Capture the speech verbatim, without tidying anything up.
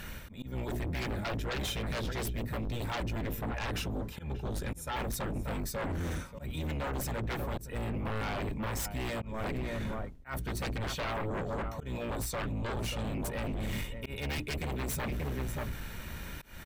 even with it being hydration, has just become dehydrated from actual chemicals inside of certain things. So, like, even noticing a difference in my my skin, like, like after taking a shower or putting on certain lotions, and, and it, it can be something.